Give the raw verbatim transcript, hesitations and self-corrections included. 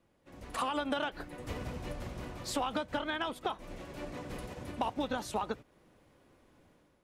थाल अंदर रख, स्वागत करना है ना उसका। बापू तेरा स्वागत।